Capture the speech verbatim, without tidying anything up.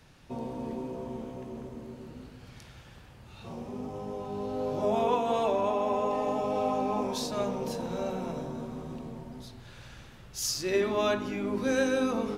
Oh, sometimes say what you will,